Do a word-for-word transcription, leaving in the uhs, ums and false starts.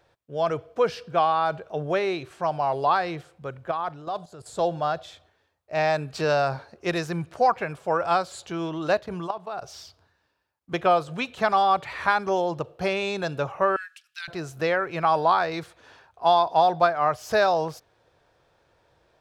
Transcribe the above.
want to push God away from our life, but God loves us so much, and uh, it is important for us to let Him love us, because we cannot handle the pain and the hurt that is there in our life all, all by ourselves.